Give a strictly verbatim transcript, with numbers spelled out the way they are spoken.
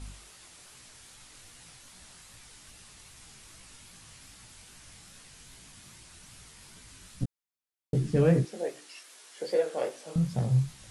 C'est vrai, c'est vrai. Je suis assez d'accord avec ça. ça...